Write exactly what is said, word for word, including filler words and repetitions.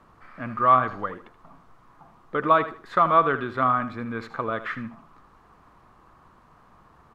and drive weight. But like some other designs in this collection,